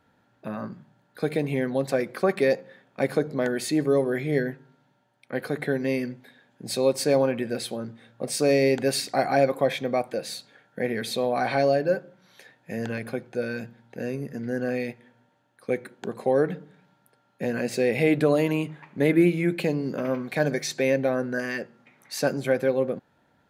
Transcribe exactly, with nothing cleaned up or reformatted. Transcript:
um, click in here, and once I click it, I click my receiver over here, I click her name, and so let's say I want to do this one. Let's say this, I, I have a question about this right here. So I highlight it, and I click the thing, and then I click record, and I say, hey Delaney, maybe you can um, kind of expand on that sentence right there a little bit.